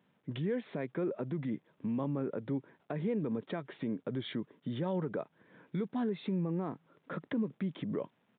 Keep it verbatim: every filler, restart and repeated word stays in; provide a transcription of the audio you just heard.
Gear cycle ꯑꯗꯨꯒꯤ ꯃꯃꯜ ꯑꯗꯨ ꯑꯍꯦꯟꯕ ꯃꯆꯥꯛꯁꯤꯡ ꯑꯗꯨꯁꯨ ꯌꯥꯎꯔꯒ ꯂꯨꯄꯥ ꯂꯤꯁꯤꯡ ꯃꯉꯥ ꯈꯛꯇꯃꯛ ꯄꯤꯈꯤꯕ꯭ꯔꯣ?